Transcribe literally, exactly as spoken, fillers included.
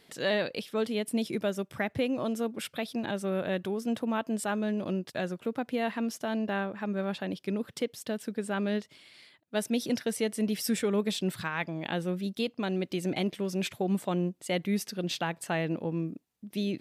Äh, ich wollte jetzt nicht über so Prepping und so sprechen, also äh, Dosentomaten sammeln und also Klopapier hamstern. Da haben wir wahrscheinlich genug Tipps dazu gesammelt. Was mich interessiert, sind die psychologischen Fragen. Also wie geht man mit diesem endlosen Strom von sehr düsteren Schlagzeilen um? Wie